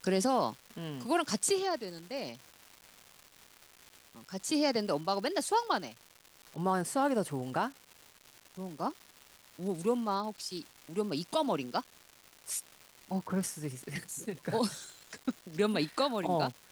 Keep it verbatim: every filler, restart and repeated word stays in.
그래서 음. 그거랑 같이 해야 되는데 어, 같이 해야 되는데 엄마가 맨날 수학만 해. 엄마는 수학이 더 좋은가? 그런가? 우, 우리 엄마 혹시 우리 엄마 이과머리인가? 어 그럴 수도 있을까? 어, 우리 엄마 이과머리인가? 어.